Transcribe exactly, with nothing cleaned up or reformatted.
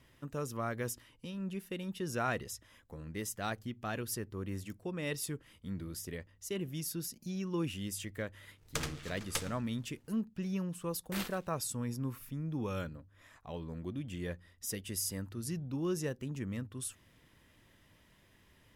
vagas em diferentes áreas, com destaque para os setores de comércio, indústria, serviços e logística, que tradicionalmente ampliam suas contratações no fim do ano. Ao longo do dia, setecentos e doze atendimentos